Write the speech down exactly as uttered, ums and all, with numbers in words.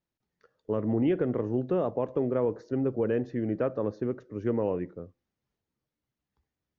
L'harmonia que en resulta aporta un grau extrem de coherència i unitat a la seva expressió melòdica.